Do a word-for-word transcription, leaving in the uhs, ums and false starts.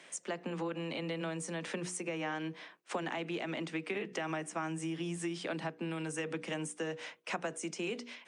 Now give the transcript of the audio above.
Festplatten wurden in den neunzehnhundertfünfziger Jahren von I B M entwickelt. Damals waren sie riesig und hatten nur eine sehr begrenzte Kapazität.